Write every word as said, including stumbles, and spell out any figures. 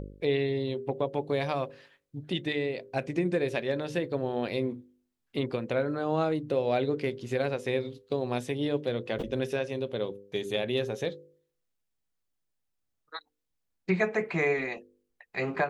eh, poco a poco he dejado. ¿Y te, a ti te interesaría, no sé, como en encontrar un nuevo hábito o algo que quisieras hacer como más seguido, pero que ahorita no estés haciendo, pero desearías hacer? Fíjate que en